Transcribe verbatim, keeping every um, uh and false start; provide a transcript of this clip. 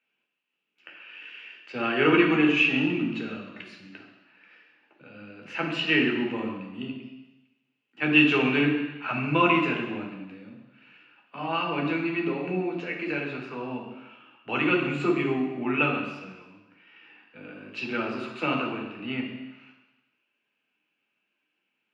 자, 여러분이 보내주신 문자 보겠습니다. 어, 삼칠일구 번님이 현디 저 오늘 앞머리 자르고 왔는데요. 아, 원장님이 너무 짧게 자르셔서 머리가 눈썹 위로 올라갔어요. 어, 집에 와서 속상하다고 했더니